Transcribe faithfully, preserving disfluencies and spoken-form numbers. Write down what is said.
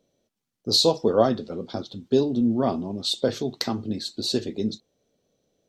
The software I develop has to build and run on a special company-specific instance.